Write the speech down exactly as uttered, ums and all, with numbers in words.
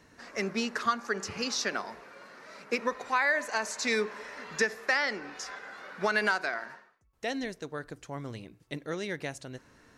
and be confrontational. It requires us to defend one another. Then there's the work of tourmaline, an earlier guest on the